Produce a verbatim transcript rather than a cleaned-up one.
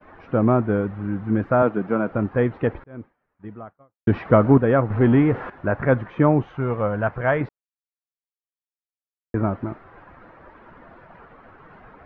justement de, du, du message de Jonathan Toews, capitaine des Blackhawks de Chicago. D'ailleurs, vous pouvez lire la traduction sur euh, la presse présentement.